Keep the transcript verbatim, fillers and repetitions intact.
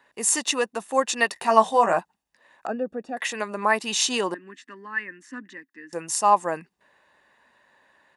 is situate the fortunate Calahorra, under protection of the mighty shield in which the lion subject is and sovereign.